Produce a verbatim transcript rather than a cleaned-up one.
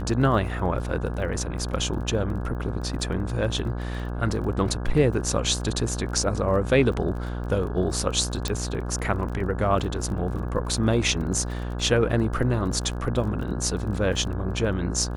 deny, however, that there is any special German proclivity to inversion, and it would not appear that such statistics as are available, though all such statistics cannot be regarded as more than approximations, show any pronounced predominance of inversion among Germans.